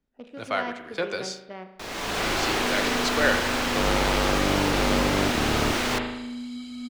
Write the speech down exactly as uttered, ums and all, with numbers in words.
I And should if I were to like to reset be this, like that. you see it's actually square.